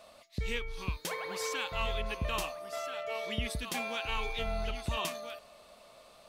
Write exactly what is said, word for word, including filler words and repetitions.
Hip hop, we sat out in the dark. We used to do it out in the park.